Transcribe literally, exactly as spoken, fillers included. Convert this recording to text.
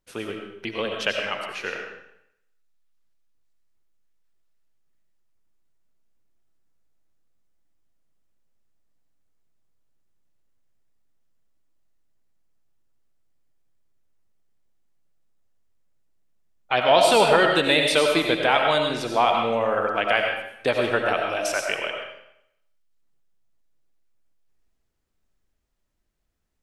definitely would be willing to check them out for sure. I've also heard the name Sophie, but that one is a lot more, like, I've definitely heard that less, I feel like.